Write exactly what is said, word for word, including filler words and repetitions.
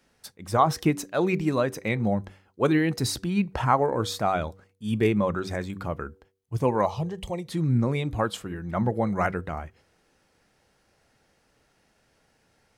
exhaust kits, L E D lights, and more. Whether you're into speed, power, or style, eBay Motors has you covered. With over one hundred twenty-two million parts for your number one ride or die.